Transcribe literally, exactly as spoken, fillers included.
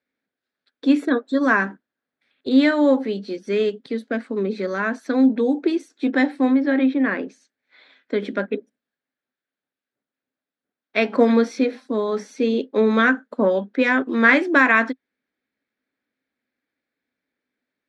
que são de lá. E eu ouvi dizer que os perfumes de lá são dupes de perfumes originais. Então, tipo, aquele é como se fosse uma cópia mais barata.